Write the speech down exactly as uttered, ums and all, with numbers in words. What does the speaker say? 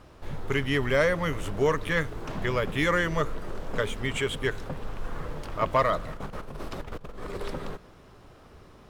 предъявляемых в сборке пилотируемых космических аппаратов.